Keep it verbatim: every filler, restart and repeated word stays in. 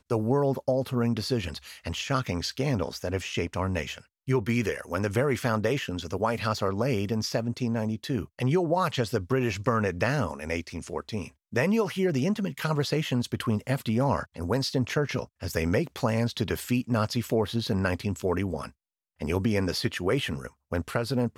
the world-altering decisions and shocking scandals that have shaped our nation. You'll be there when the very foundations of the White House are laid in seventeen ninety-two, and you'll watch as the British burn it down in eighteen fourteen. Then you'll hear the intimate conversations between F D R and Winston Churchill as they make plans to defeat Nazi forces in nineteen forty-one. And you'll be in the Situation Room when President